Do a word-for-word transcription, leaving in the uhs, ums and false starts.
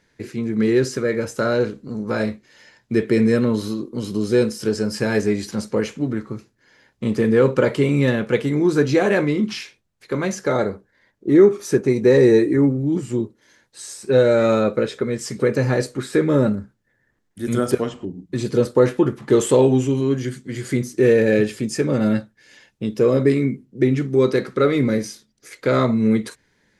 fim de mês você vai gastar, vai, dependendo, uns, uns duzentos, trezentos reais aí de transporte público, entendeu? Para quem, é, para quem usa diariamente, fica mais caro. Eu, pra você ter ideia, eu uso ah, praticamente cinquenta reais por semana De então, transporte público. de transporte público, porque eu só uso de, de fim, de, é, de fim de semana, né? Então é bem, bem de boa até que para mim, mas fica muito.